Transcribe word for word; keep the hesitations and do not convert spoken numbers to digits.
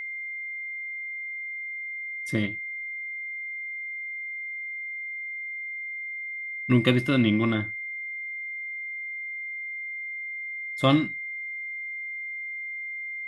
Sí, nunca he visto ninguna. Son,